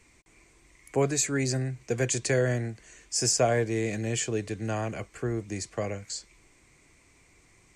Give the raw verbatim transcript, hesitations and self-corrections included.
For this reason, the Vegetarian Society initially did not approve these products.